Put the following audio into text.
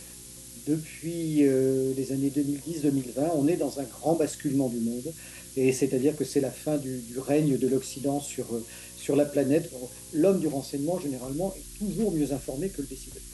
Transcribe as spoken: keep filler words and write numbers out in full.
depuis euh, les années deux mille dix deux mille vingt, on est dans un grand basculement du monde, et c'est-à-dire que c'est la fin du, du règne de l'Occident sur, sur la planète. L'homme du renseignement, généralement, est toujours mieux informé que le décideur.